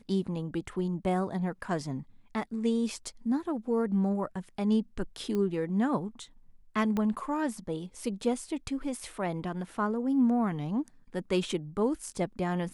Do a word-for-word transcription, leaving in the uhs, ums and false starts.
evening between Belle and her cousin, at least not a word more of any peculiar note, and when Crosby suggested to his friend on the following morning that they should both step down and